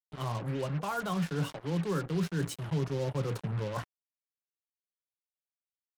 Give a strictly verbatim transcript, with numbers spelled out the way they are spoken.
啊，我们班当时好多对儿都是前后桌或者同桌。